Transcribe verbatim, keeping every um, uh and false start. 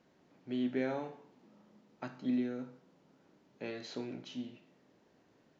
Maebell Artelia and Sonji